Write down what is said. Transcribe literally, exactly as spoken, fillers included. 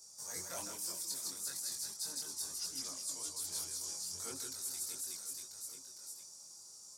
Bei einundfünfzig Prozent unserer Schüler könnte das